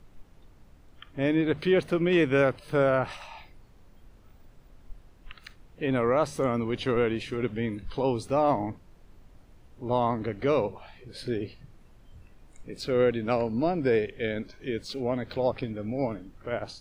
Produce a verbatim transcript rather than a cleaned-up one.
And it appeared to me that uh, in a restaurant which already should have been closed down long ago, you see, it's already now Monday and it's one o'clock in the morning, past